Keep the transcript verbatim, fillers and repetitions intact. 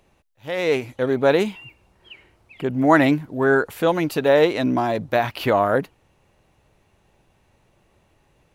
Hey everybody, good morning. We're filming today in my backyard.